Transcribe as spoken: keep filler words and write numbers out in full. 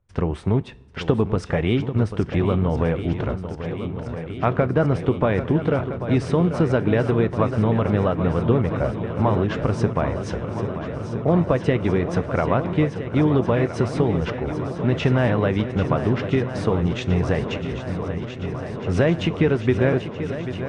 Быстро уснуть, чтобы поскорей наступило новое утро. А когда наступает утро, и солнце заглядывает в окно мармеладного домика, малыш просыпается. Он потягивается в кроватке и улыбается солнышку, начиная ловить на подушке солнечные зайчики. Зайчики разбегают